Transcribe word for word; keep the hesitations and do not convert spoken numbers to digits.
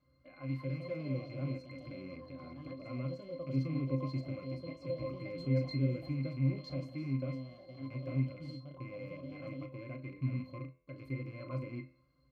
A diferencia de los grandes que hacen programas, yo soy muy poco sistemático, porque soy archivero de cintas, muchas cintas, hay tantas como de gran papelera que a lo mejor parecía que tenía más de mil.